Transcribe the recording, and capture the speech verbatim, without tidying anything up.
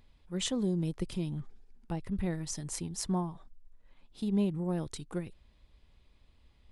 Richelieu made the king, by comparison, seem small. He made royalty great.